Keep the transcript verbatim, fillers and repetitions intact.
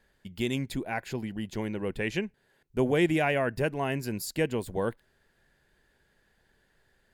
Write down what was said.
beginning to actually rejoin the rotation. The way the I R deadlines and schedules work,